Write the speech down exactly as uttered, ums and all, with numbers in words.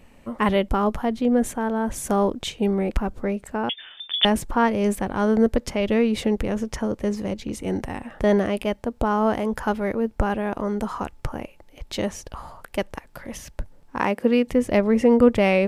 Added bao bhaji masala, salt, turmeric, paprika. Best part is that other than the potato, you shouldn't be able to tell that there's veggies in there. Then I get the bao and cover it with butter on the hot plate. It just, oh, get that crisp. I could eat this every single day